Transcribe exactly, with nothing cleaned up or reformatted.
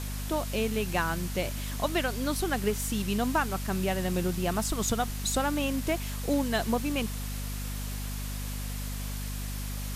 elegante, ovvero non sono aggressivi, non vanno a cambiare la melodia, ma sono sola- solamente un movimento